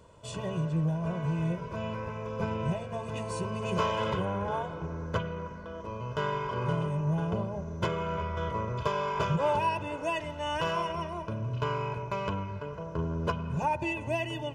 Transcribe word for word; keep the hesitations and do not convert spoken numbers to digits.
Change around here. Ain't no use in me hanging around, hanging around. No, I'll be ready now. I'll be ready when